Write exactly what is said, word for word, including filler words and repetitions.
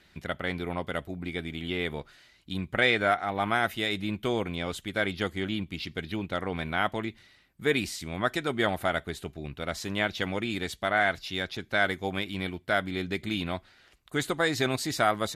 intraprendere un'opera pubblica di rilievo, in preda alla mafia e dintorni a ospitare i Giochi Olimpici per giunta a Roma e Napoli? Verissimo, ma che dobbiamo fare a questo punto? Rassegnarci a morire, spararci, accettare come ineluttabile il declino? Questo paese non si salva se